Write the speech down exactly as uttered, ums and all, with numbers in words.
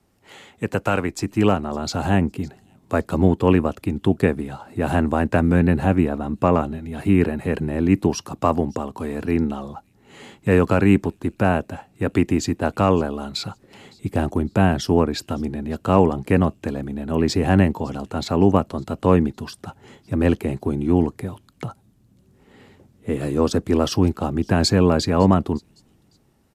että tarvitsi tilanalansa hänkin, vaikka muut olivatkin tukevia ja hän vain tämmöinen häviävän palanen ja hiirenherneen lituska pavunpalkojen rinnalla, ja joka riiputti päätä ja piti sitä kallellansa, ikään kuin pään suoristaminen ja kaulan kenotteleminen olisi hänen kohdaltansa luvatonta toimitusta ja melkein kuin julkeutta. Eihän Joosepilla suinkaan mitään sellaisia oman tun...